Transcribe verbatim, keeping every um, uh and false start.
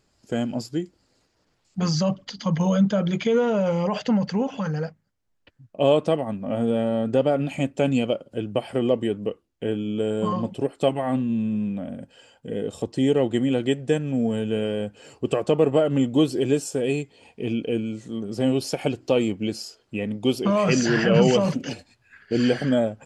فاهم قصدي؟ بالظبط. طب هو انت قبل كده رحت مطروح ولا لا؟ اه طبعا. آه، ده بقى الناحية التانية بقى، البحر الأبيض بقى. اه. المطروح طبعا آه، خطيرة وجميلة جدا، و- وتعتبر بقى من الجزء لسه ايه، ال ال زي ما بيقولوا الساحل الطيب لسه، يعني الجزء اه الحلو اللي هو بالظبط. اللي احنا